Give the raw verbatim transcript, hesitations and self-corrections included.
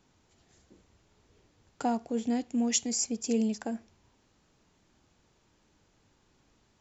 как узнать мощность светильника